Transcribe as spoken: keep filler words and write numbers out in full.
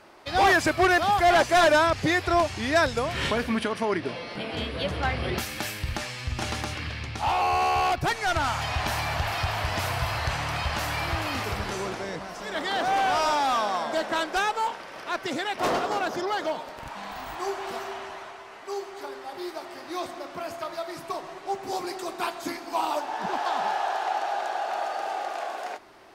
No. Oye, se ponen no, cara a cara Pietro y Aldo. ¿Cuál es tu luchador favorito? Eh, Jeff Hardy. ¡Oh, Tangana! Tremendo golpe. Mira que es. Oh. De candado a tijereta voladora y luego. Nunca, nunca en la vida que Dios me presta había visto un público tan chingón.